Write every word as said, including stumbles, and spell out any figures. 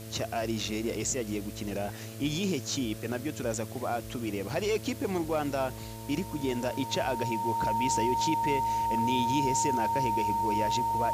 cya Algeria. Ese yagiye gukinira iyihe kipe? Nabyo turaza kuba tubireba. Hari ekipe mu Rwanda iri kugenda ica agahigo kabisa. Iyo kipe ni iyihe se? Nakahe gahigo yaje kuba